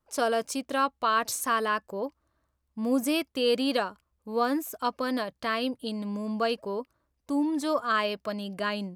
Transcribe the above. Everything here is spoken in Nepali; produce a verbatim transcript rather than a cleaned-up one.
चलचित्र पाठशालाको 'मुझे तेरी' र once upon a time in मुम्बईको 'तुम जो आए' पनि गाइन्।